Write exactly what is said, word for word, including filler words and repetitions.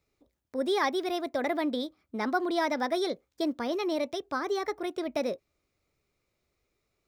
புதிய அதிவிரைவு தொடர்வண்டி நம்ப முடியாத வகையில் என் பயண நேரத்தை பாதியாக குறைத்துவிட்டது.